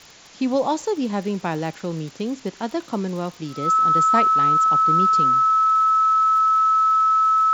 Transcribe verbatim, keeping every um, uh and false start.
He will also be having bilateral meetings with other Commonwealth leaders on the sidelines of the meeting.